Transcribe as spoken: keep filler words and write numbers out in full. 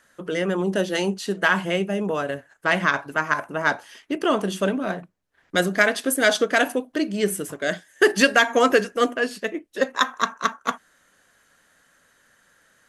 O problema é muita gente dá ré e vai embora. Vai rápido, vai rápido, vai rápido. E pronto, eles foram embora. Mas o cara, tipo assim, eu acho que o cara ficou com preguiça, sabe? De dar conta de tanta gente.